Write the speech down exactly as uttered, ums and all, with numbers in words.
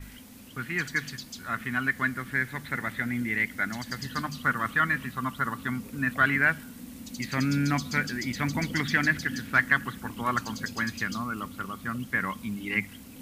Pues sí, es que al final de cuentas es observación indirecta, ¿no? O sea, sí son observaciones y son observaciones válidas y son y son conclusiones que se saca pues por toda la consecuencia, ¿no? De la observación, pero indirecta.